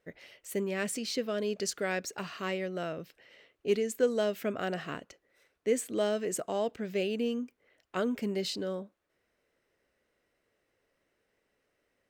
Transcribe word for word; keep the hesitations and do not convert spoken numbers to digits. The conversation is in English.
Sannyasi Shivani describes a higher love. It is the love from Anahat. This love is all-pervading, unconditional,